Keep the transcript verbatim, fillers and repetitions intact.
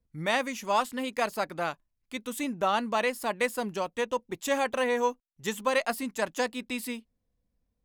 ਮੈਂ ਵਿਸ਼ਵਾਸ ਨਹੀਂ ਕਰ ਸਕਦਾ ਕਿ ਤੁਸੀਂ ਦਾਨ ਬਾਰੇ ਸਾਡੇ ਸਮਝੌਤੇ ਤੋਂ ਪਿੱਛੇ ਹਟ ਰਹੇ ਹੋ ਜਿਸ ਬਾਰੇ ਅਸੀਂ ਚਰਚਾ ਕੀਤੀ ਸੀ।